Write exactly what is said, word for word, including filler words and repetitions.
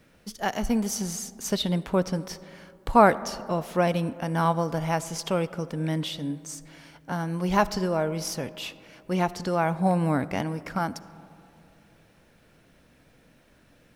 I think this is such an important part of writing a novel that has historical dimensions. Um, we have to do our research, we have to do our homework, and we can't